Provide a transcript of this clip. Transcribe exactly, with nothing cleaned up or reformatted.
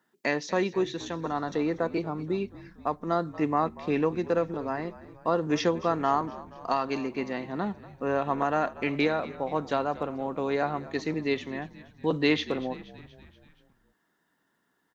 ऐसा ही कोई सिस्टम बनाना चाहिए ताकि हम भी अपना दिमाग खेलों की तरफ लगाएँ और विश्व का नाम आगे लेके जाएँ, है ना? अ, हमारा इंडिया बहुत ज़्यादा प्रमोट हो या हम किसी भी देश में हैं, वो देश प्रमोट